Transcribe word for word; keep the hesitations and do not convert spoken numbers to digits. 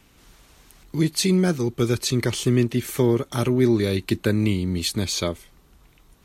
Wyt ti'n meddwl byddet ti'n gallu mynd i ffwrdd ar wyliau gyda ni mis nesaf?